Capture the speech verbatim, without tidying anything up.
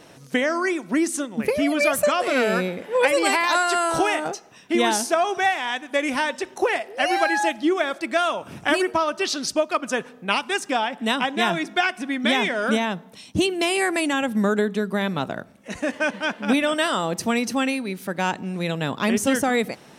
very recently. Very he was recently. our governor, was and he like, had uh, to quit. He yeah. was so bad that he had to quit. Yeah. Everybody said, you have to go. Every he, politician spoke up and said, not this guy. No, and now yeah. he's back to be mayor. Yeah, yeah. He may or may not have murdered your grandmother. We don't know. twenty twenty, we've forgotten. We don't know. I'm if so sorry if